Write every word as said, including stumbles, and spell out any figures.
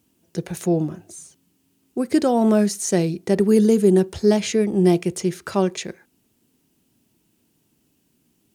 the performance. We could almost say that we live in a pleasure-negative culture.